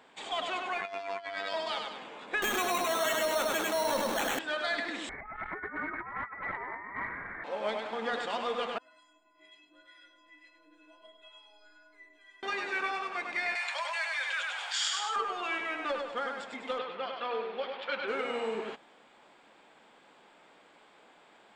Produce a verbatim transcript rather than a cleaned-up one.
He does not know what to do.